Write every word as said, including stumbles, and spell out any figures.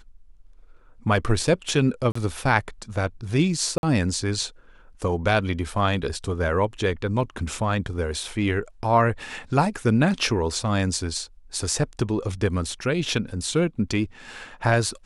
My perception of the fact that these sciences, though badly defined as to their object and not confined to their sphere, are, like the natural sciences, susceptible of demonstration and certainty, has